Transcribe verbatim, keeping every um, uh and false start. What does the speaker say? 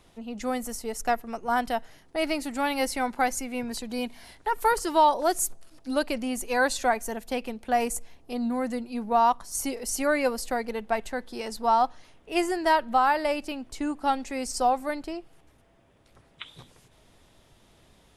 He joins us via Skype from Atlanta. Many thanks for joining us here on Press T V, Mister Dean. Now, first of all, let's look at these airstrikes that have taken place in northern Iraq. Sy Syria was targeted by Turkey as well. Isn't that violating two countries' sovereignty?